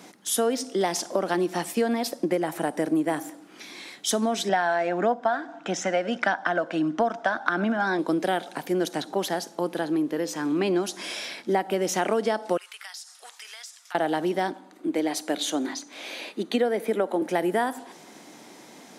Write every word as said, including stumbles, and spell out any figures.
Sois las organizaciones de la fraternidad. Somos la Europa que se dedica a lo que importa. A mí me van a encontrar haciendo estas cosas, otras me interesan menos, la que desarrolla políticas útiles para la vida de las personas. Y quiero decirlo con claridad,